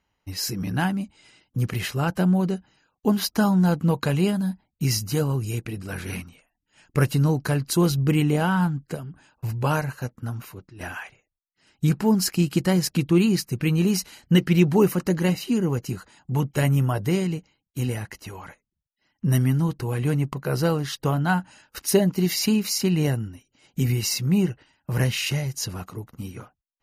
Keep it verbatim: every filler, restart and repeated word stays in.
С именами не пришла та мода, он встал на одно колено и сделал ей предложение. Протянул кольцо с бриллиантом в бархатном футляре. Японские и китайские туристы принялись наперебой фотографировать их, будто они модели или актеры. На минуту Алене показалось, что она в центре всей вселенной, и весь мир вращается вокруг нее.